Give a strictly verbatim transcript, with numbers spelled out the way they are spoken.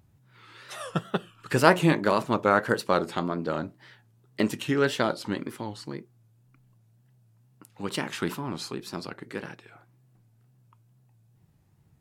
Because I can't golf. My back hurts by the time I'm done. And tequila shots make me fall asleep. Which actually, falling asleep sounds like a good idea.